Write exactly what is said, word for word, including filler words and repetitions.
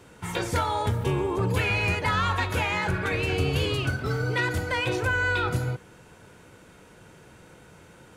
It's the soul food. Without I can't breathe. Nothing's wrong.